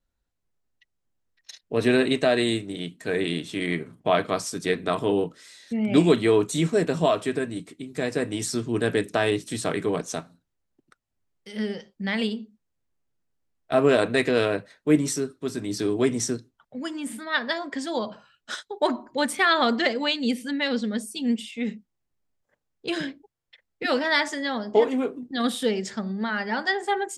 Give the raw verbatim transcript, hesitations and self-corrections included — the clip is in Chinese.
我觉得意大利你可以去花一花时间，然后如果对，有机会的话，我觉得你应该在尼斯湖那边待最少一个晚上呃，哪里？啊，不是那个威尼斯，不是尼斯湖，威尼斯。威尼斯嘛？但可是我我我恰好对威尼斯没有什么兴趣，因为因为我看它是那种它哦，因为那种水城嘛，然后但是他们其